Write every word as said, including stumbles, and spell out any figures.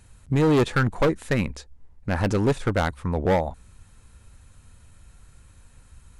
Amelia turned quite faint, and I had to lift her back from the wall.